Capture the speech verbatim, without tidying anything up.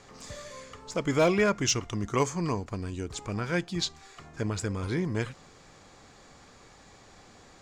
Στα πηδάλια, πίσω από το μικρόφωνο, ο Παναγιώτης Παναγάκης. Θα είμαστε μαζί μέχρι